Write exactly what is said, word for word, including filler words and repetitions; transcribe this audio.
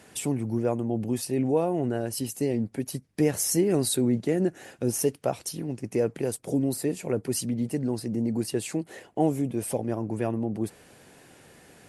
Du gouvernement bruxellois, on a assisté à une petite percée hein, ce week-end. Euh, sept partis ont été appelés à se prononcer sur la possibilité de lancer des négociations en vue de former un gouvernement bruxellois.